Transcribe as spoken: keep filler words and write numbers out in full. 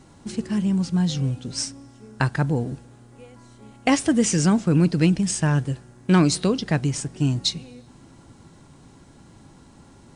Não ficaremos mais juntos. Acabou. Esta decisão foi muito bem pensada. Não estou de cabeça quente.